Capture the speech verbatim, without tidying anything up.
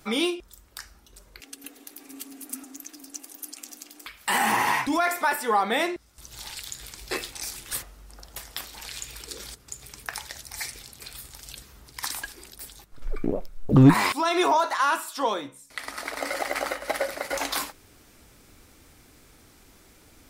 mí. Two egg spicy ramen. Flaming hot asteroids.